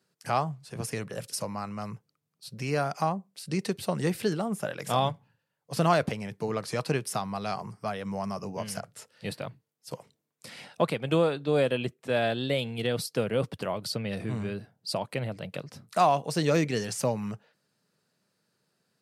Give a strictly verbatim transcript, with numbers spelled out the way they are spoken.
Ja, så vi får se hur det blir efter sommaren. Men så det, ja, så det är typ sånt. Jag är frilansare liksom. Ja. Och sen har jag pengar i mitt bolag så jag tar ut samma lön varje månad oavsett. Mm, just det. Så. Okej, men då, då är det lite längre och större uppdrag som är huvudsaken mm. helt enkelt. Ja, och sen gör jag ju grejer som